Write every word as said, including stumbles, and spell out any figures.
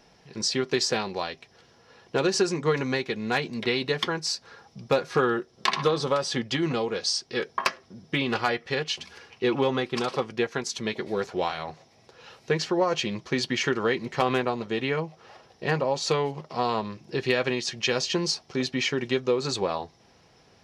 and see what they sound like. Now this isn't going to make a night and day difference, but for those of us who do notice it being high-pitched, it will make enough of a difference to make it worthwhile. Thanks for watching. Please be sure to rate and comment on the video, and also um, if you have any suggestions, please be sure to give those as well.